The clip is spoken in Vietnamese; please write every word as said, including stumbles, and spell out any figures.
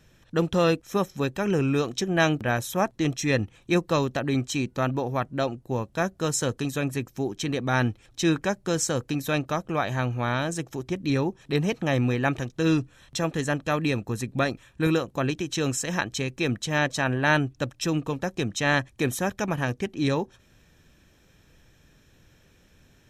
Đồng thời phối hợp với các lực lượng chức năng rà soát tuyên truyền, yêu cầu tạm đình chỉ toàn bộ hoạt động của các cơ sở kinh doanh dịch vụ trên địa bàn, trừ các cơ sở kinh doanh các loại hàng hóa dịch vụ thiết yếu đến hết ngày mười lăm tháng tư. Trong thời gian cao điểm của dịch bệnh, lực lượng quản lý thị trường sẽ hạn chế kiểm tra tràn lan, tập trung công tác kiểm tra, kiểm soát các mặt hàng thiết yếu.